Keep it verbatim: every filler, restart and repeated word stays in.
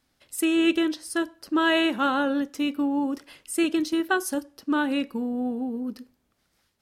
Segerns sötma är alltid god, segerns ljuva sötma är god.